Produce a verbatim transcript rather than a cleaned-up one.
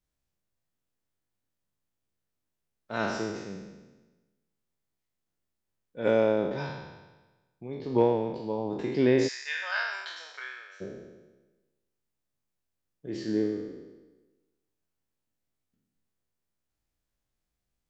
Ah, sim, sim. Hã, cara, muito bom, muito bom. Vou ter que ler esse ele não é muito comprido assim. Esse livro.